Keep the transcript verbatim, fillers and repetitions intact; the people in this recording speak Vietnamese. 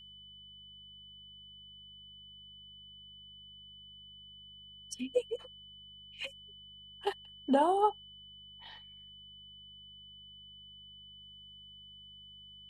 Đó.